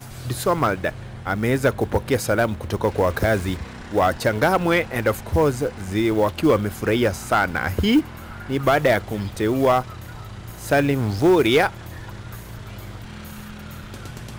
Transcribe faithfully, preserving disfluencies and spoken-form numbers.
Disomald ameweza kupokea salamu kutoka kwa wakazi wa Changamwe and of course zi wakiwa wamefurahia sana. Hii ni baada ya kumteua Salim Mvurya